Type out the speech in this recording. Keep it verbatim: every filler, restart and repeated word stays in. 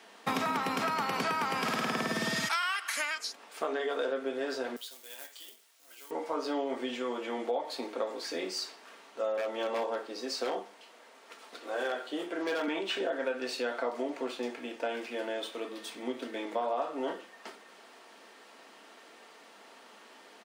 Falei galera, beleza? Emerson B R aqui. Hoje eu vou fazer um vídeo de unboxing para vocês da minha nova aquisição, né? Aqui primeiramente agradecer a Kabum por sempre estar enviando aí os produtos muito bem embalados, né?